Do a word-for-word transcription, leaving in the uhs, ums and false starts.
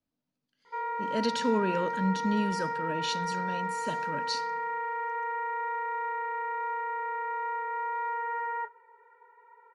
The editorial and news operations remained separate.